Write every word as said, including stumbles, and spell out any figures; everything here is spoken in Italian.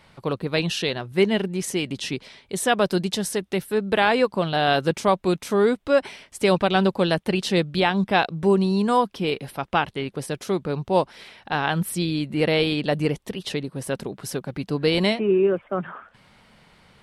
quello che va in scena venerdì sedici e sabato diciassette febbraio con la The Troupe Troupe. Stiamo parlando con l'attrice Bianca Bonino, che fa parte di questa troupe, è un po', anzi direi la direttrice di questa troupe, se ho capito bene. Sì, io sono